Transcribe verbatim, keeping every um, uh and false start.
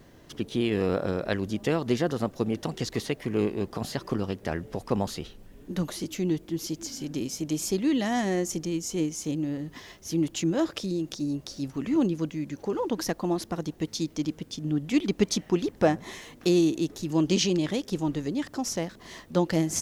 Expliquer euh, à l'auditeur, déjà dans un premier temps, qu'est-ce que c'est que le euh, cancer colorectal, pour commencer. Donc c'est, une, c'est, c'est, des, c'est des cellules, hein, c'est, des, c'est, c'est, une, c'est une tumeur qui, qui, qui évolue au niveau du, du côlon. Donc ça commence par des petites, des petits nodules, des petits polypes, et, et qui vont dégénérer, qui vont devenir cancer. Donc un